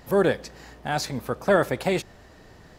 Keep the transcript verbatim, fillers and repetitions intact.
verdict, asking for clarification.